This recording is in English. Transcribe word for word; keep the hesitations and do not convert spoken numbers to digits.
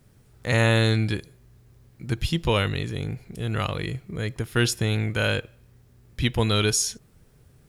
And the people are amazing in Raleigh. Like the first thing that people notice